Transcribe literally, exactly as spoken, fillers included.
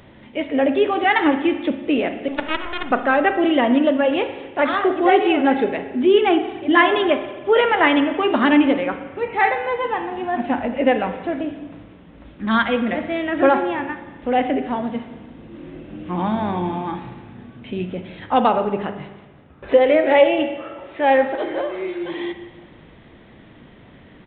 इस लड़की को जो है ना हर चीज चुभती है, तो बाकायदा पूरी लाइनिंग लगवाइए ताकि इसको कोई चीज ना चुभे। जी नहीं, लाइनिंग है, पूरे में लाइनिंग है, कोई बहाना नहीं चलेगा। कोई थर्ड में से पहनूंगी बस। अच्छा इधर लाओ छोटी। हाँ एक मिनट, थोड़ा नहीं आना, थोड़ा ऐसे दिखाओ मुझे। हाँ ठीक है, और बाबा को दिखाते हैं। चलिए भाई सर